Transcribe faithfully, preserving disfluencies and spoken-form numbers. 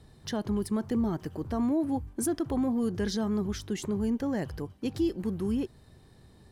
вчатимуть математику та мову за допомогою державного штучного інтелекту, який будує